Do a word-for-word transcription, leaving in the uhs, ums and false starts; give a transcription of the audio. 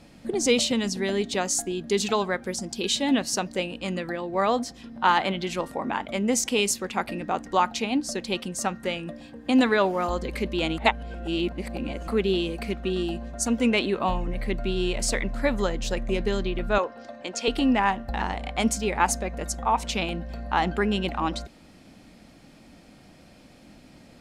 Tokenization is really just the digital representation of something in the real world uh, in a digital format. In this case, we're talking about the blockchain, so taking something in the real world. It could be any equity, it could be something that you own, it could be a certain privilege like the ability to vote, and taking that uh, entity or aspect that's off-chain uh, and bringing it onto the